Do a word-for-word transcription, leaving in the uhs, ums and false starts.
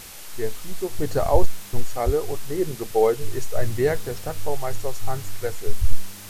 Der Friedhof mit der Ausstellungshalle und Nebengebäuden ist ein Werk des Stadtbaumeisters Hans Klessel.